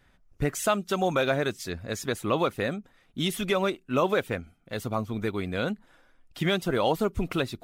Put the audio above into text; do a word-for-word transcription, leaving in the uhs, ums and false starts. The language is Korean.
백삼 점 오 메가헤르츠 에스비에스 러브 에프엠, 이수경의 러브 에프엠에서 방송되고 있는 김현철의 어설픈 클래식